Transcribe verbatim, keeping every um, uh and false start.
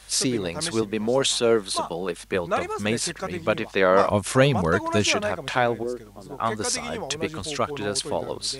ceilings will be more serviceable if built of masonry, but if they are of framework, they should have tile work on the underside to be constructed as follows.